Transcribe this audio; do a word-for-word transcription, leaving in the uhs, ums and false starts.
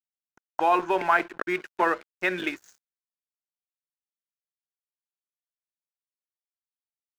Volvo might bid for Henleys.